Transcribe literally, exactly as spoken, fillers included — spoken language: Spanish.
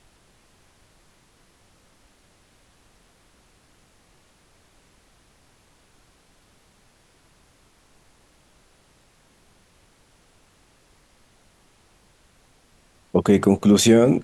Ok, conclusión.